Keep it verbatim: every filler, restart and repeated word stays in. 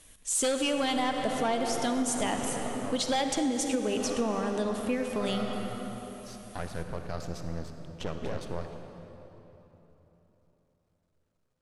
Sylvia went up the flight of stone steps, which led to Mister Waite's door a little fearfully. I say podcast listening is jump, that's why.